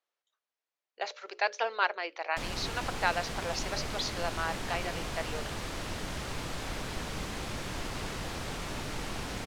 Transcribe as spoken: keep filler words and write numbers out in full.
Les propietats del mar Mediterrani són afectades per la seva situació de mar gairebé interior.